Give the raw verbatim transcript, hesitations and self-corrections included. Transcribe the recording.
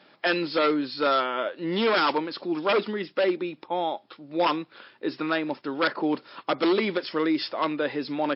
Enzo's uh, new album. It's called Rosemary's Baby Part one is the name of the record. I believe it's released under his moniker